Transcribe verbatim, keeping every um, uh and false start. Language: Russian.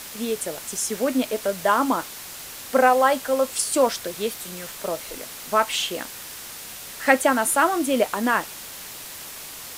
ответила. И сегодня эта дама пролайкала все, что есть у нее в профиле. Вообще. Хотя на самом деле она